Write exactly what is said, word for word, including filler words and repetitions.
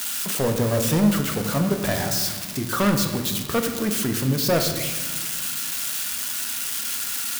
For there are things which will come to pass, the occurrence of which is perfectly free from necessity.